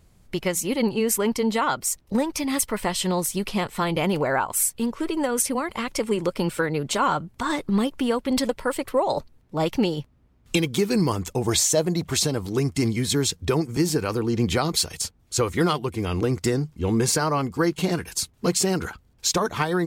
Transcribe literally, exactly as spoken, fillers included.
Because you didn't use LinkedIn Jobs. LinkedIn has professionals you can't find anywhere else, including those who aren't actively looking for a new job, but might be open to the perfect role, like me. In a given month, over seventy percent of LinkedIn users don't visit other leading job sites. So if you're not looking on LinkedIn, you'll miss out on great candidates, like Sandra. Start hiring